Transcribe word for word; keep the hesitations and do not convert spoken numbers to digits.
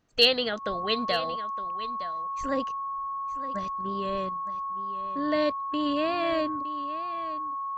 standing out the window. Standing out the window. He's like, he's like, let me in, let me in, let me in, let me in.